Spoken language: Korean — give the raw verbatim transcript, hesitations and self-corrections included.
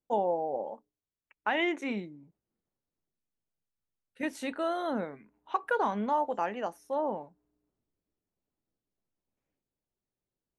어, 알지. 걔 지금 학교도 안 나오고 난리 났어.